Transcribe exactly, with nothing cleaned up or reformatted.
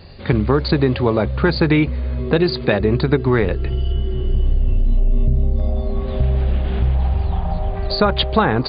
converts it into electricity that is fed into the grid. Such plants